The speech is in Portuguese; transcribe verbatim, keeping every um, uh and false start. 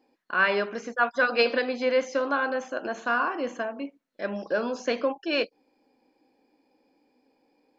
Aí eu precisava de alguém para me direcionar nessa, nessa área, sabe? É mu- eu não sei como que.